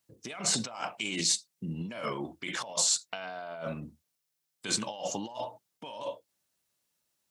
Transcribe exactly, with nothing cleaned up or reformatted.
The answer to that is no, because um, there's an awful lot, but